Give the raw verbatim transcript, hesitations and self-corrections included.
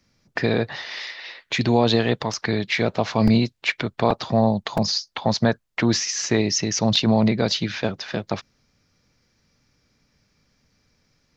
que tu dois gérer parce que tu as ta famille, tu peux pas tran- trans- transmettre tous ces, ces sentiments négatifs vers, vers ta